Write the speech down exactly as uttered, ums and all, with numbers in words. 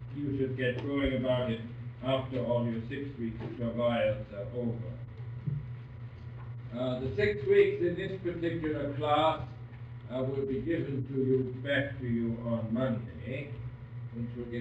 you should get going about it after all your six weeks travails are over. Uh, the six weeks in this particular class uh, will be given to you, back to you on Monday, which will